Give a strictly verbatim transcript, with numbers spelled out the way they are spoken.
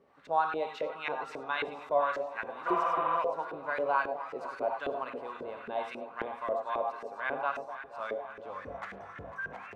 While you're checking out this amazing forest, and the reason I'm not talking very loud is because I don't want to kill the amazing rainforest vibes that surround us, so enjoy.